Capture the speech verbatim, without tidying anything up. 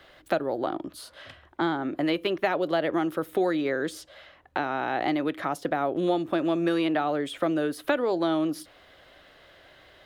federal loans. Um, and they think that would let it run for four years, uh, and it would cost about one point one million dollars from those federal loans.